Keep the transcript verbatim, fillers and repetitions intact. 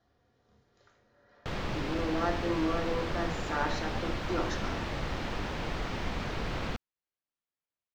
Влади маленькая Саша Пятнашка.